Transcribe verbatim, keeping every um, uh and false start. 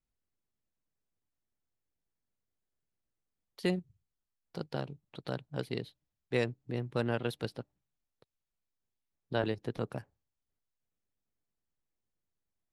Sí, total, total, así es. Bien, bien, buena respuesta. Dale, te toca.